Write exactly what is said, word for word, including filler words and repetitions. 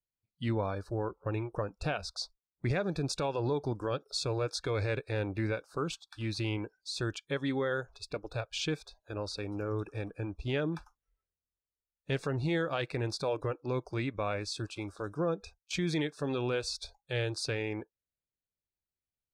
U I for running grunt tasks. We haven't installed a local grunt, so let's go ahead and do that first using search everywhere. Just double tap shift and I'll say node and npm. And from here I can install grunt locally by searching for grunt, choosing it from the list and saying